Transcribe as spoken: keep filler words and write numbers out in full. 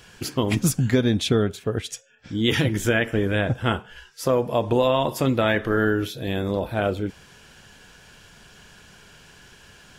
So some good insurance first. Yeah, exactly that, huh? So uh, blowouts on diapers and a little hazard.